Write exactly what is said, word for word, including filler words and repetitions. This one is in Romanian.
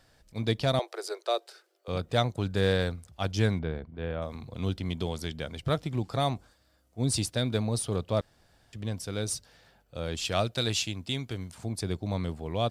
unde chiar am prezentat uh, teancul de agende de, um, în ultimii douăzeci de ani. Deci, practic, lucram cu un sistem de măsurătoare și, bineînțeles, uh, și altele și în timp, în funcție de cum am evoluat,